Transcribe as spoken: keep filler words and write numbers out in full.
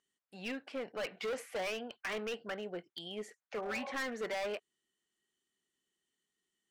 you can, like, just saying, I make money with ease three times a day,